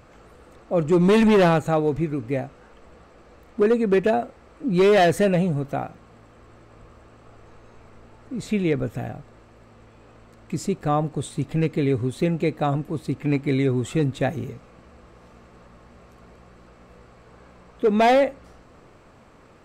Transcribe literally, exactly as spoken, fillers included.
और जो मिल भी रहा था वो भी रुक गया। बोले कि बेटा ये ऐसे नहीं होता, इसीलिए बताया। किसी काम को सीखने के लिए, हुसैन के काम को सीखने के लिए हुसैन चाहिए। तो मैं